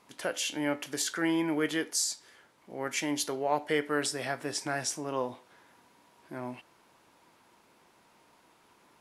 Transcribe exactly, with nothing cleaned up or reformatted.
touch, you know, to the screen widgets or change the wallpapers. They have this nice little, you know,